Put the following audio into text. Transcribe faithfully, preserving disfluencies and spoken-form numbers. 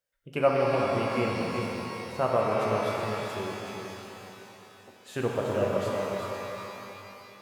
池上の本 ブイケー のサーバーが一番出現中。収録が途絶えました。